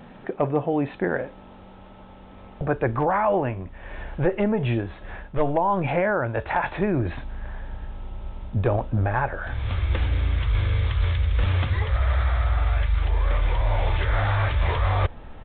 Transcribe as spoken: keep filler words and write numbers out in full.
of the Holy Spirit. But the growling, the images, the long hair and the tattoos don't matter.